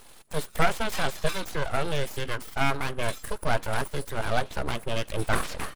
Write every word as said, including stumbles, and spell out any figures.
This process has given to earlier students um, on the cook retroactive to electromagnetic induction.